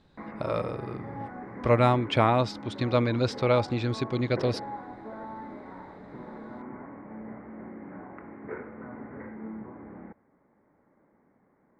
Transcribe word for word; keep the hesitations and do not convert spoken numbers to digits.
prodám část, pustím tam investora a snížím si podnikatelský.